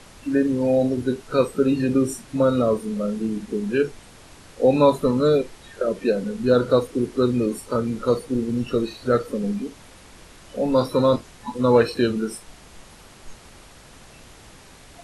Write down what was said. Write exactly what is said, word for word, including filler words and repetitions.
bilemiyorum, o buradaki kasları iyice de ısıtman lazım bence ilk önce. Ondan sonra şey yap yani, diğer kas gruplarını da ısıt, hangi kas grubunu çalışacaksan önce. Ondan sonra ona başlayabilirsin.